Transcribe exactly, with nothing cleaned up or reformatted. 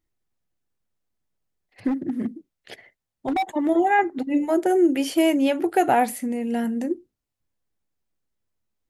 Ama tam olarak duymadığın bir şeye niye bu kadar sinirlendin?